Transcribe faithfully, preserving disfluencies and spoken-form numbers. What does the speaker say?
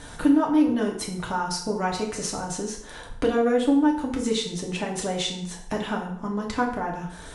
I could not make notes in class or write exercises, but I wrote all my compositions and translations at home on my typewriter.